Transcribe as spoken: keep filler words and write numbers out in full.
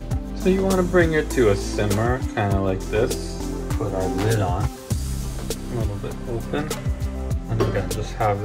So you want to bring it to a simmer, kind of like this. Put our lid on, a little bit open, and again, just have